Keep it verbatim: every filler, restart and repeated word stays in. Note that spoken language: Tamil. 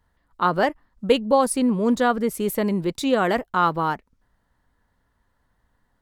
அவர் பிக் பாஸின் மூன்றாவது சீசனின் வெற்றியாளர் ஆவார்.